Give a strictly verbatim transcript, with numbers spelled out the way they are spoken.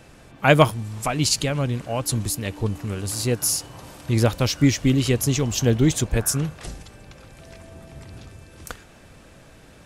Einfach, weil ich gerne mal den Ort so ein bisschen erkunden will. Das ist jetzt, wie gesagt, das Spiel spiele ich jetzt nicht, um schnell durchzupetzen.